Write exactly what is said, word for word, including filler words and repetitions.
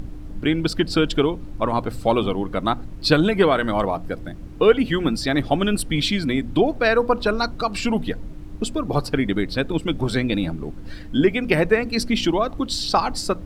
Brain biscuit search करो और वहाँ पे फॉलो ज़रूर करना। चलने के बारे में और बात करते हैं। अर्ली ह्यूमंस यानी होमिनिन स्पीशीज़ ने दो पैरों पर चलना कब शुरू किया, उस पर बहुत सारी डिबेट्स हैं, तो उसमें घुसेंगे नहीं हम लोग। लेकिन कहते हैं कि इसकी शुरुआत कुछ साठ